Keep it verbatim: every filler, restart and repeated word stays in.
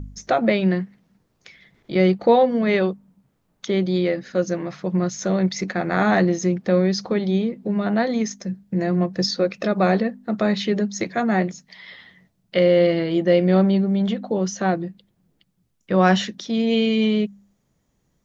está bem, né. E aí como eu queria fazer uma formação em psicanálise, então eu escolhi uma analista, né, uma pessoa que trabalha a partir da psicanálise. Eh, e daí meu amigo me indicou, sabe. Eu acho que